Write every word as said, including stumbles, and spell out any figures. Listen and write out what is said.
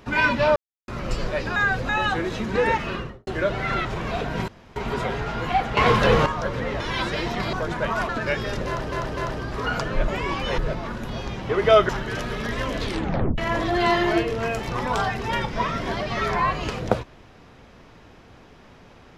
Hey, as soon as you get it, get up. This way. As soon as you get first base. Okay. Yeah. Here we go. Ready, Liv? Come on.